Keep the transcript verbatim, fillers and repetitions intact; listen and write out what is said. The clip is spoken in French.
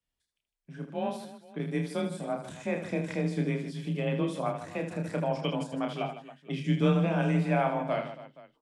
Je pense que Deiveson sera très, très, très, ce, ce Figueiredo sera très, très, très dangereux dans ce match-là. Et je lui donnerai un léger avantage.